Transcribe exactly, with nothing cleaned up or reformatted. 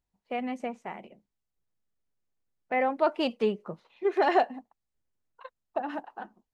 si es necesario, pero un poquitico.